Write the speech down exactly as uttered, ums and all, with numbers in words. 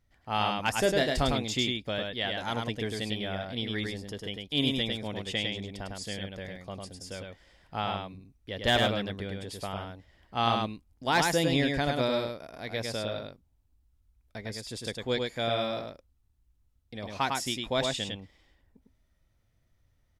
Um, I said that tongue in cheek, but yeah, yeah I don't think there's any uh, any reason to think anything's going to change anytime soon up there in Clemson. So, um, yeah, Dabo and them are doing just fine. Um, last thing here, kind of a, I guess, a, I guess just a quick, uh, you know, hot seat question.